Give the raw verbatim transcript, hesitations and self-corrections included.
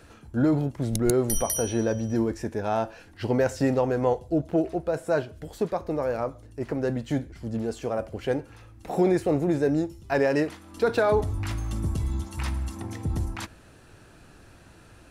le gros pouce bleu, vous partagez la vidéo, et cetera. Je remercie énormément Oppo au passage pour ce partenariat. Et comme d'habitude, je vous dis bien sûr à la prochaine. Prenez soin de vous les amis. Allez, allez, ciao, ciao!